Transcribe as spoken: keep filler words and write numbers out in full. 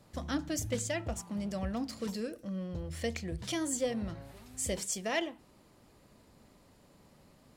Un peu spécial parce qu'on est dans l'entre-deux, on fête le quinzième Seftival.